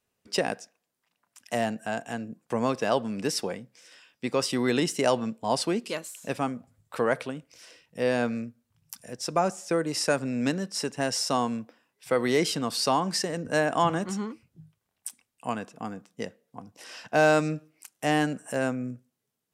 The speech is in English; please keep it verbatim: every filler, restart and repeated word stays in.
chat and uh, and promote the album this way, because you released the album last week. Yes, if I'm correctly. Um, it's about thirty-seven minutes. It has some variation of songs in uh, on it. Mm-hmm. On it, on it, yeah, on it. Um, and um,